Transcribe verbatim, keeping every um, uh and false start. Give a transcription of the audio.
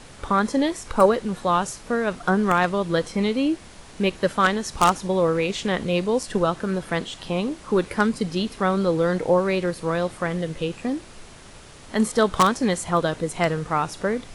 Pontanus, poet and philosopher of unrivaled Latinity, make the finest possible oration at Naples to welcome the French king, who had come to dethrone the learned orator's royal friend and patron? And still Pontanus held up his head and prospered.